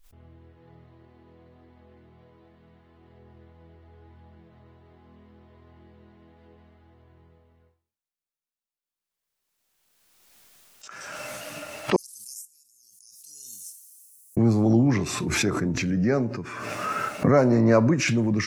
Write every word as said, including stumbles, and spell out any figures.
Вызвало ужас у всех интеллигентов. Ранее необычно воодушевленных